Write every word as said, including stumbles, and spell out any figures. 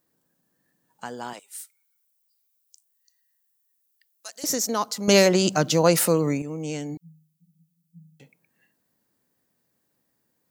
alive. But this is not merely a joyful reunion.